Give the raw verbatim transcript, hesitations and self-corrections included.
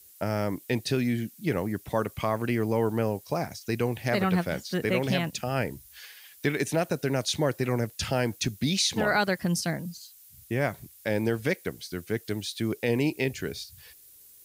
um, until you, you know, you're part of poverty or lower middle class. They don't have they don't a defense. Have, they, they don't can't. have time. They, it's not that they're not smart. They don't have time to be smart. There are other concerns. Yeah. And they're victims. They're victims to any interest